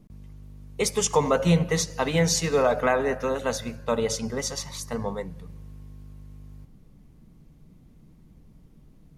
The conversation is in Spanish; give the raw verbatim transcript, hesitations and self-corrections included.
Estos combatientes habían sido la clave de todas las victorias inglesas hasta el momento.